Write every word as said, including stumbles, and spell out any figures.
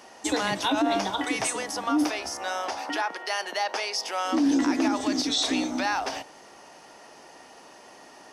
You my drug, breathe you into my face now. Drop it down to that bass drum. I got what you dream about.